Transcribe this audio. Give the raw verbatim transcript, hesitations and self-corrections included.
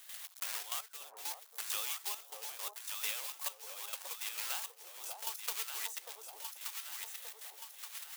নৱাৰ দলটো জয়ী হোৱাৰ সময়ত তেওঁৰ মুখত জয়লাভৰ উল্লাস স্পষ্ট হৈ পৰিছে।